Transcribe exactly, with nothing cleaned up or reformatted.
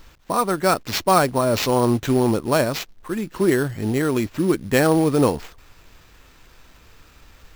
Father got the spyglass on to 'em at last, pretty clear, and nearly threw it down with an oath.